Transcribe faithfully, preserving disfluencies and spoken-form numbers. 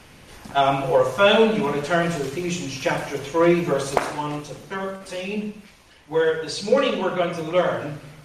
um, or a phone, you want to turn to Ephesians chapter three, verses one to thirteen, where this morning we're going to learn